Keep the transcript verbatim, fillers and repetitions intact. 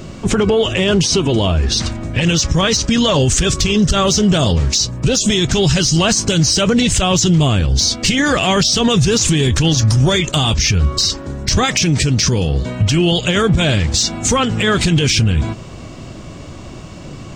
comfortable and civilized, and is priced below fifteen thousand dollars. This vehicle has less than seventy thousand miles. Here are some of this vehicle's great options: traction control, dual airbags, front air conditioning,